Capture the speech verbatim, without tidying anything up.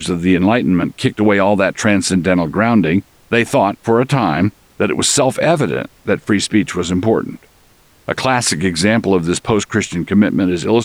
of the Enlightenment kicked away all that transcendental grounding, they thought, for a time, that it was self-evident that free speech was important. A classic example of this post-Christian commitment is illustrated